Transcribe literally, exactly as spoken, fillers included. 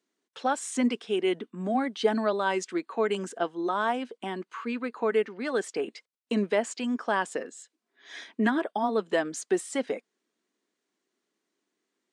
Plus syndicated more generalized recordings of live and pre-recorded real estate investing classes, not all of them specific